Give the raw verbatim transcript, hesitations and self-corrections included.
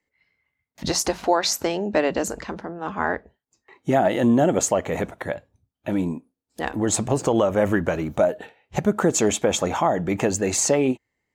just a forced thing, but it doesn't come from the heart. Yeah, and none of us like a hypocrite. I mean, no. We're supposed to love everybody, but hypocrites are especially hard because they say